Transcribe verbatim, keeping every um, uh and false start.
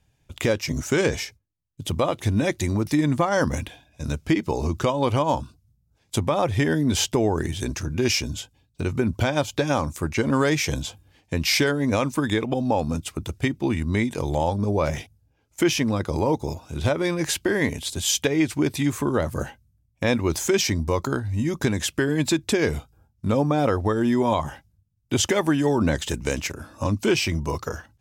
But catching fish, it's about connecting with the environment and the people who call it home. It's about hearing the stories and traditions that have been passed down for generations and sharing unforgettable moments with the people you meet along the way. Fishing like a local is having an experience that stays with you forever. And with Fishing Booker, you can experience it too, no matter where you are. Discover your next adventure on Fishing Booker.